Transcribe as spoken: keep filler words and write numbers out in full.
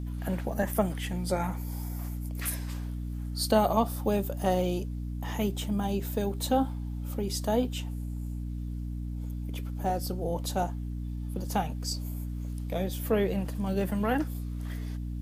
and what their functions are. Start off with a H M A filter, three stage, which prepares the water for the tanks. Goes through into my living room.